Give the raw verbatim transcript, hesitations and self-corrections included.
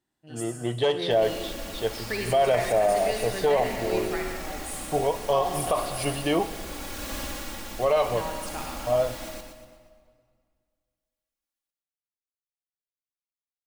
Les, les Giants qui a, qui, qui a fait du mal à sa, à sa sœur pour, pour un, une partie de jeu vidéo. Voilà, moi. Ouais.